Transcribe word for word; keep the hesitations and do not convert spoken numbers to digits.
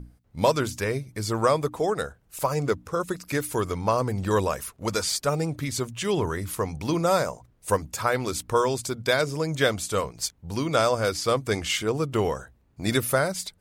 Mother's Day is around the corner. Find the perfect gift for the mom in your life with a stunning piece of jewelry from Blue Nile. From timeless pearls to dazzling gemstones, Blue Nile has something she'll adore. Need it fast?